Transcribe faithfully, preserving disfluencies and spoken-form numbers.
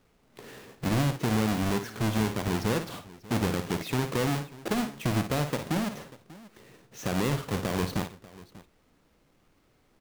L'une témoigne d'une exclusion par les autres ou des réflexions comme « Quoi, tu joues pas à Fortnite ?» Sa mère compare le smartphone